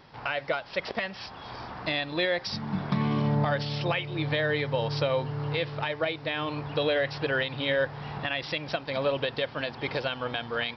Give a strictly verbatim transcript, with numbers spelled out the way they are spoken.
I've got sixpence, and lyrics are slightly variable, so if I write down the lyrics that are in here and I sing something a little bit different, it's because I'm remembering.